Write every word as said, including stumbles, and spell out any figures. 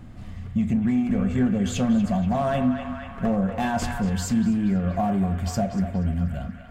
You can read or hear their sermons online, or ask for a C D or audio cassette recording of them.